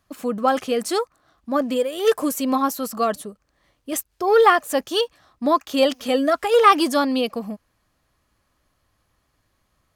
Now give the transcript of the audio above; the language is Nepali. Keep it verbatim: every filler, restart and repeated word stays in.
फुटबल खेल्छु, म धेरै खुसी महसुस गर्छु। यस्तो लाग्छ कि म खेल खेल्नकै लागि जन्मिएको हुँ।